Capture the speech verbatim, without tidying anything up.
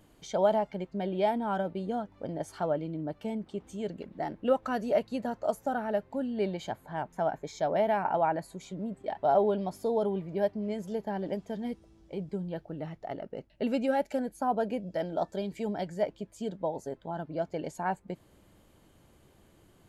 الشوارع كانت مليانة عربيات والناس حوالين المكان كتير جدا. الواقعة دي أكيد هتأثر على كل اللي شافها سواء في الشوارع أو على السوشيال ميديا، وأول ما الصور والفيديوهات نزلت على الإنترنت الدنيا كلها اتقلبت. الفيديوهات كانت صعبة جدا، القطرين فيهم أجزاء كتير باظت وعربيات الإسعاف بت...